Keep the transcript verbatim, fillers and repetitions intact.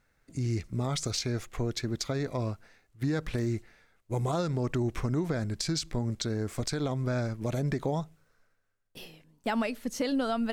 i MasterChef på T V tre og Viaplay. Hvor meget må du på nuværende tidspunkt øh, fortælle om, hvad, hvordan det går? Jeg må ikke fortælle noget om,